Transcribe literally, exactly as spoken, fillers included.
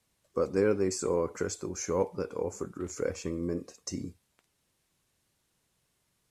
But there they saw a crystal shop that offered refreshing mint tea.